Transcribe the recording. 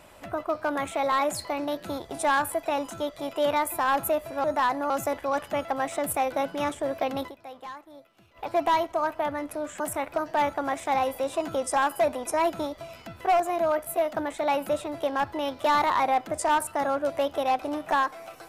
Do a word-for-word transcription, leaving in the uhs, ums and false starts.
को कमर्शलाइज करने की इजाज़त एल टी ए की तेरह साल से फरोदा नौजर रोड पर कमर्शल सरगर्मियाँ शुरू करने की तैयारी। इब्तदाई तौर पर मंसूर सड़कों पर कमर्शलाइजेशन की इजाज़त दी जाएगी। फरोजा रोड से कमर्शलाइजेशन के मद में ग्यारह अरब पचास करोड़ रुपए के रेवेन्यू का